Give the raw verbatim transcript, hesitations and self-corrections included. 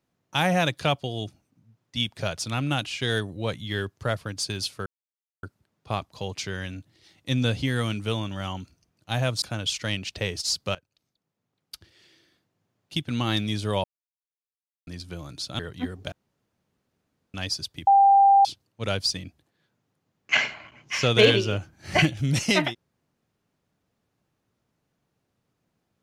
I had a couple deep cuts, and I'm not sure what your preference is for pop culture and in the hero and villain realm. I have kind of strange tastes, but keep in mind these are all these villains. You're, you're about the nicest people, what I've seen. So there's maybe. a maybe.